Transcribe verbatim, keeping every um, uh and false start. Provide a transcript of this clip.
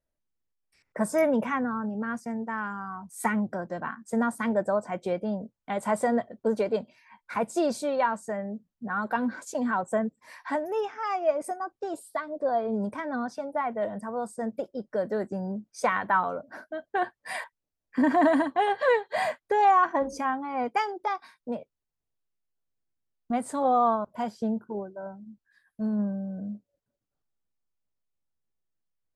可是你看哦，你妈生到三个对吧？生到三个之后才决定，呃，才生的不是决定，还继续要生，然后刚幸好生，很厉害耶，生到第三个耶。你看哦，现在的人差不多生第一个就已经吓到了。对啊，很强哎，但但你没错，太辛苦了。嗯，